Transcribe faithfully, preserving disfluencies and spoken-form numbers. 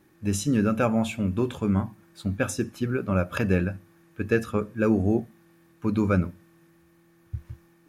Des signes d'intervention d'autres mains sont perceptibles dans la prédelle, peut-être Lauro Padovano.